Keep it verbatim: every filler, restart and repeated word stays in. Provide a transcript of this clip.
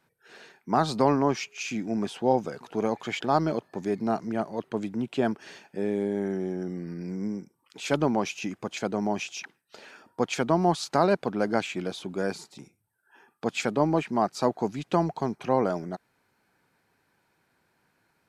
Ma zdolności umysłowe, które określamy odpowiednikiem yy, świadomości i podświadomości. Podświadomość stale podlega sile sugestii. Podświadomość ma całkowitą kontrolę nad